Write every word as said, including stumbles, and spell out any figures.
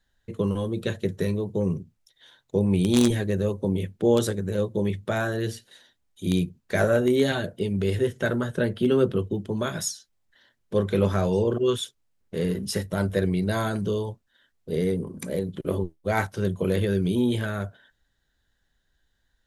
económicas que tengo con, con mi hija, que tengo con mi esposa, que tengo con mis padres. Y cada día, en vez de estar más tranquilo, me preocupo más porque los ahorros eh, se están terminando, eh, el- los gastos del colegio de mi hija,